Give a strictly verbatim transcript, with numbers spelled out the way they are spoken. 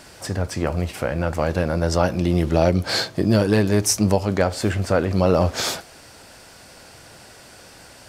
Das hat sich auch nicht verändert, weiterhin an der Seitenlinie bleiben. In der letzten Woche gab es zwischenzeitlich mal